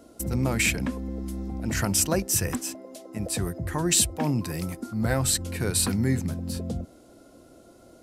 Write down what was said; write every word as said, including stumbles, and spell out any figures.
the motion and translates it into a corresponding mouse cursor movement.